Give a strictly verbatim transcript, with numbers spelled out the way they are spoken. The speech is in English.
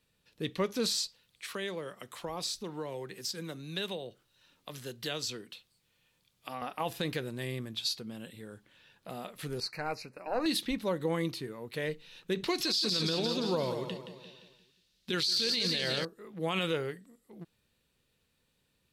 They put this trailer across the road. It's in the middle of the desert. Uh, I'll think of the name in just a minute here uh, for this concert that all these people are going to, okay? They put this in the middle of the road. They're sitting there. One of the